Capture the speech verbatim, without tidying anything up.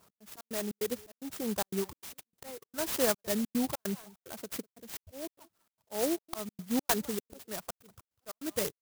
sammen med Anne-Mette Valentin, der jo i dag undersøger, hvordan juraen forholder sig til katastrofer, og om juraen kan hjælpe os med at få en dommedag